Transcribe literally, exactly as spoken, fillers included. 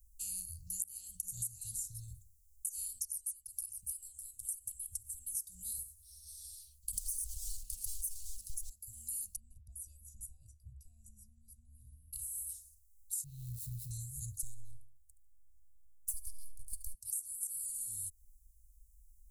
eh, desde antes, hace años. Sí, entonces yo siento que tengo un buen presentimiento con esto nuevo. Entonces era lo que te decía la vez pasada, como medio tener paciencia, ¿sabes? Como que a veces uno es muy... Ah. Sí, sí, sí, entiendo.